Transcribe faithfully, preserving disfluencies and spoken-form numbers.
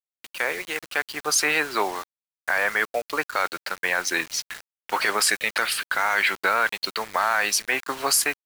quer e ele quer que você resolva. Aí é meio complicado também às vezes, porque você tenta ficar ajudando e tudo mais, e meio que você